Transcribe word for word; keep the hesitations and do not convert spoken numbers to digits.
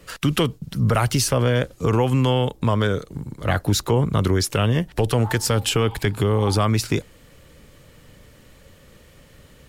Tuto v Bratislave rovno máme Rakúsko na druhej strane. Potom, keď sa človek tak zamyslí,